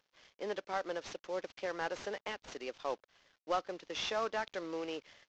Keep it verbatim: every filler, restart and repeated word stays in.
in the Department of Supportive Care Medicine at City of Hope. Welcome to the show, Doctor Mooney.